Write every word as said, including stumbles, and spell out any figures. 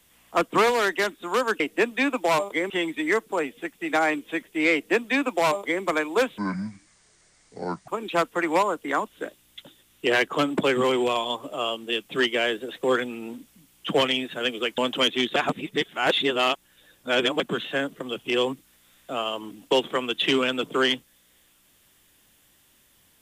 a thriller against the Rivergate. Didn't do the ball game. Kings at your place, sixty-nine sixty-eight. Didn't do the ball game, but I listened. Mm-hmm. Or Clinton shot pretty well at the outset. Yeah, Clinton played really well. Um, they had three guys that scored in twenties. I think it was like one twenty-two. Southeast State flashed it up. Uh, they got like percent from the field, um, both from the two and the three.